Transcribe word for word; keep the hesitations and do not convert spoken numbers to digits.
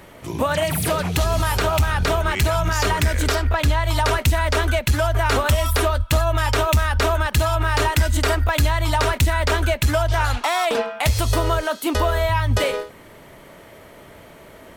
Por eso toma, toma, toma, toma. La noche está en pañal y la guacha de tanque explota. Por eso toma, toma, toma, toma. La noche está en pañal y la guacha de tanque explota. Ey, esto es como los tiempos de antes.